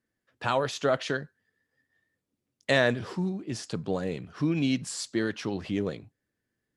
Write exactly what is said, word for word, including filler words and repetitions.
power structure. And who is to blame? Who needs spiritual healing?